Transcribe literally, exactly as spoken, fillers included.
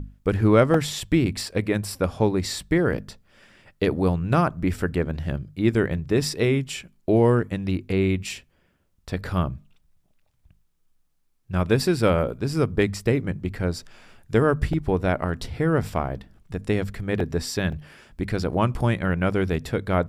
But whoever speaks against the Holy Spirit, it will not be forgiven him, either in this age or in the age to come." Now, this is a this is a big statement, because there are people that are terrified that they have committed this sin, because at one point or another they took God